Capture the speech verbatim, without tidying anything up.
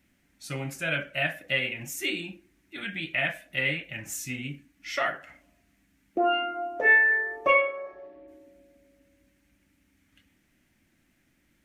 So instead of F, A, and C, it would be F, A, and C sharp.